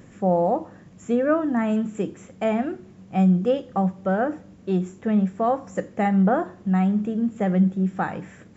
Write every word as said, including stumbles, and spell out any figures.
four zero nine six M and date of birth is twenty fourth September nineteen seventy five.